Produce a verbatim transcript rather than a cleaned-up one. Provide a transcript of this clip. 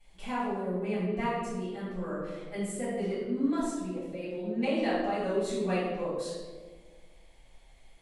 Cavalier ran back to the Emperor and said that it must be a fable made up by those who write books.